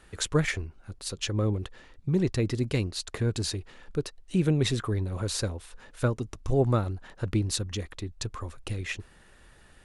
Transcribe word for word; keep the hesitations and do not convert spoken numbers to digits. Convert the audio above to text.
Expression, at such a moment, militated against courtesy, but even Missus Greenow herself felt that the poor man had been subjected to provocation.